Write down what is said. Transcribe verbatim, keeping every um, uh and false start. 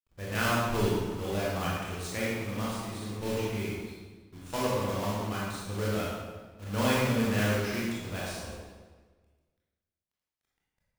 They now pulled with all their might to escape from the muskets of the Portuguese, who followed them along the banks of the river, annoying them in their retreat to the vessel.